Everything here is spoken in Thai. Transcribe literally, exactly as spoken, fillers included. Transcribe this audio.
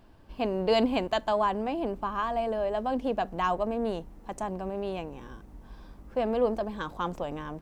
เห็นเดือนเห็นแต่ตะวันไม่เห็นฟ้าอะไรเลยแล้วบางทีแบบดาวก็ไม่มีพระจันทร์ก็ไม่มีอย่างเงี้ยคือยังไม่รู้จะไปหาความสวยงาม